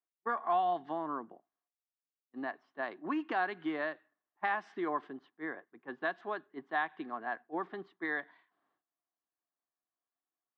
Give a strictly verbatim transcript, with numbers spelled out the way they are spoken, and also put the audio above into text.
We're all vulnerable in that state. We got to get past the orphan spirit, because that's what it's acting on, that orphan spirit.